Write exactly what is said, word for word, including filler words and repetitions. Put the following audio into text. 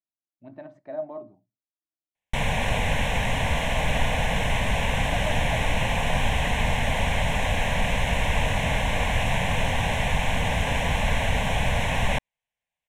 وأنت نفس الكلام برضه.